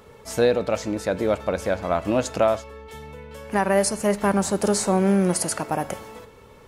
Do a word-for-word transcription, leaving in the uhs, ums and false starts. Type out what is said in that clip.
hacer otras iniciativas parecidas a las nuestras. Las redes sociales para nosotros son nuestro escaparate.